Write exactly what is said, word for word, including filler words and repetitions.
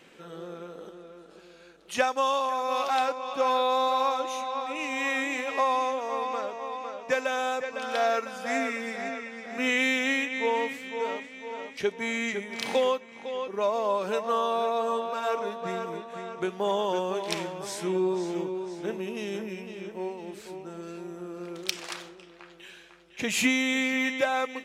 جماعت داشت می آمد دلم لرزی می گفتم که بی خود راه نامردی به ما این سو نمی افتد. کشیدم